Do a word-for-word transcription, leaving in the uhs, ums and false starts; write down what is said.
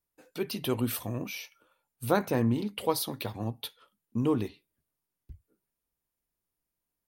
Petite Rue Franche, vingt et un mille trois cent quarante Nolay